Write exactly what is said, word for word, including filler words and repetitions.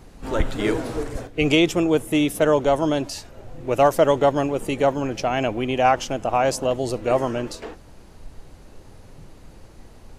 Like to you? Engagement with the federal government, with our federal government, with the government of China. We need action at the highest levels of government.